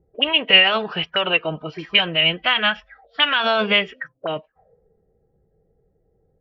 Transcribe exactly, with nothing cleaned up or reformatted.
tiene integrado un gestor de composición de ventanas llamado Desktop.